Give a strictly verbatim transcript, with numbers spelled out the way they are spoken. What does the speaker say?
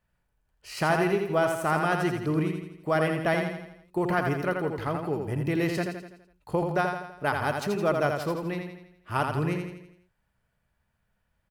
शारीरिक वा सामाजिक दूरी, क्वारेन्टाइन, कोठाभित्रको ठाउँको भेन्टिलेसन, खोक्दा र हाच्छिउँ गर्दा छोप्ने, हात धुने।